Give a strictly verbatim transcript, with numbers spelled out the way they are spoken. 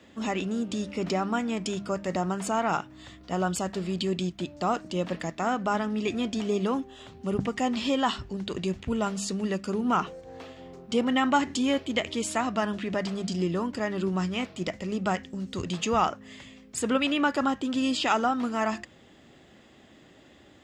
Hari ini di kediamannya di Kota Damansara. Dalam satu video di TikTok, dia berkata barang miliknya dilelong merupakan helah untuk dia pulang semula ke rumah. Dia menambah dia tidak kisah barang peribadinya dilelong kerana rumahnya tidak terlibat untuk dijual. Sebelum ini, Mahkamah Tinggi Shah Alam mengarahkan